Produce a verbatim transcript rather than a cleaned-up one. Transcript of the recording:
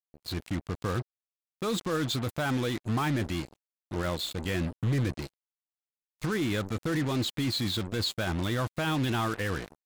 if you prefer. Those birds are the family Mimeidae, or else again Mimidae. Three of the thirty-one species of this family are found in our area,